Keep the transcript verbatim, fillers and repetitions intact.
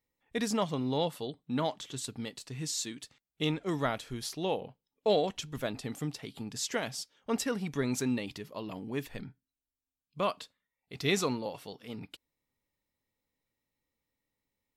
It is not unlawful not to submit to his suit in Uradhus law, or to prevent him from taking distress until he brings a native along with him. But it is unlawful in